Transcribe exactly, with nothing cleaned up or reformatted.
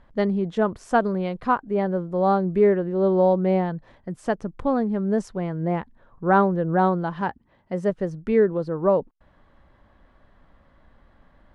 Then he jumped suddenly and caught the end of the long beard of the little old man, and set to pulling him this way and that, round and round the hut, as if his beard was a rope.